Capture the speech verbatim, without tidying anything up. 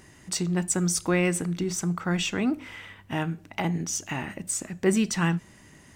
to knit some squares and do some crocheting. Um, and uh, it's a busy time.